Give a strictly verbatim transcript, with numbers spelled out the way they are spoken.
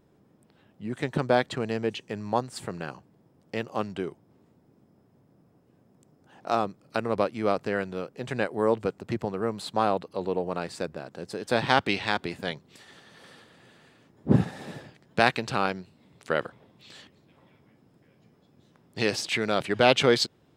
You can come back to an image in months from now and undo. Um, I don't know about you out there in the internet world, but the people in the room smiled a little when I said that. It's a, it's a happy, happy thing. Back in time forever. Yes, true enough. Your bad choice